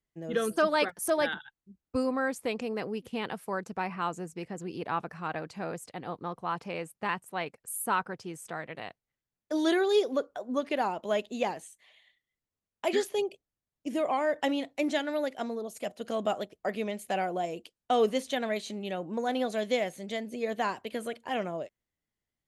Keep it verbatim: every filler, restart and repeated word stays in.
You don't so like so like that. Boomers thinking that we can't afford to buy houses because we eat avocado toast and oat milk lattes. That's like Socrates started it. Literally look look it up. Like, yes. I just think there are, I mean, in general, like I'm a little skeptical about like arguments that are like, oh, this generation, you know, millennials are this and Gen Z are that, because like, I don't know.